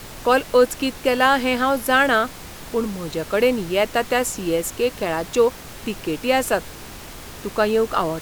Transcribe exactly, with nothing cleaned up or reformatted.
Call अचकीत केला हें हांव जाणां, पूण म्हजेकडेन येता त्या सी.एस.के. खेळाच्यो तिकेटी आसात. तुका येवंक आवडटा?